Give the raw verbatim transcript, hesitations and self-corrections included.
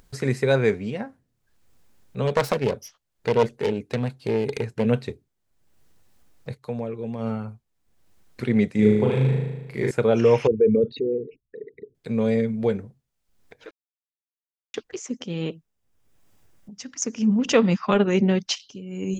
Si lo hiciera de día, no me pasaría. Pero el, el tema es que es de noche. Es como algo más primitivo. Que cerrar los ojos de noche no es bueno. Yo pienso que, yo pienso que es mucho mejor de noche que de día.